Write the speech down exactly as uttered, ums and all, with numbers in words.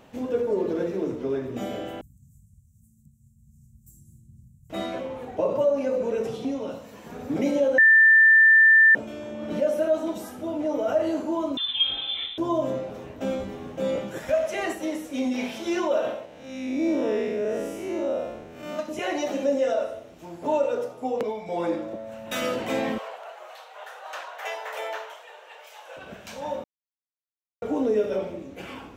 Ну, такое вот родилось в голове. Попал я в город Хилла, меня на... Я сразу вспомнил Орегон, хотя здесь и не Хилла, тянет меня в город кону мой. Кону я там